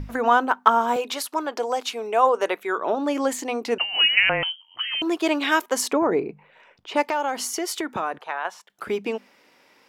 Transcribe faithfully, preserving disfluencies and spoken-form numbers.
Everyone, I just wanted to let you know that if you're only listening to the only getting half the story, check out our sister podcast, Creeping